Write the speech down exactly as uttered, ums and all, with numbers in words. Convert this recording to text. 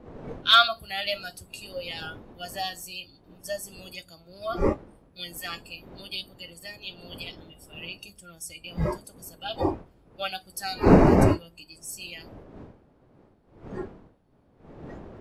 ama kuna yale matukio ya wazazi, mzazi mmoja kamuua mwenzake, mmoja yuko gerezani, mmoja amefariki. Tunawasaidia watoto kwa sababu wanakutana na ukatili wa kijinsia.